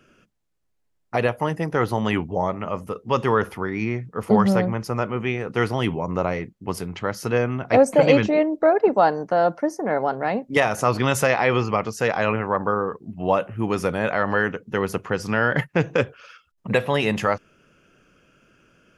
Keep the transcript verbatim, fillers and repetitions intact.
I definitely think there was only one of the, but there were three or four mm-hmm. segments in that movie. There's only one that I was interested in. It was I the Adrian even... Brody one, the prisoner one, right? Yes, I was gonna say. I was about to say I don't even remember what who was in it. I remembered there was a prisoner. I'm definitely interested.